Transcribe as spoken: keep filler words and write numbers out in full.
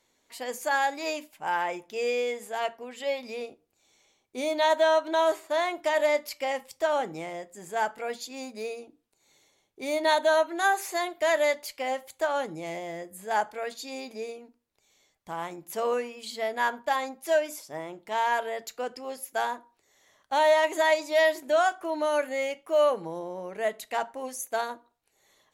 Krzesali fajki zakurzyli i na dobrą sękareczkę w toniec zaprosili. I na dobrą sękareczkę w toniec zaprosili. Tańcuj, że nam tańcuj, sękareczko tłusta, a jak zajdziesz do komory, komóreczka pusta.